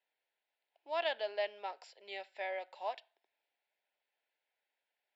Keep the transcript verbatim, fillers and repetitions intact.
What are the landmarks near Farrer Court?